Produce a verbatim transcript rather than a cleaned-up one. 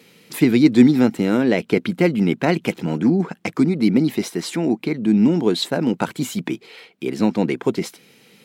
Février deux mille vingt et un, la capitale du Népal, Katmandou, a connu des manifestations auxquelles de nombreuses femmes ont participé et elles entendaient protester.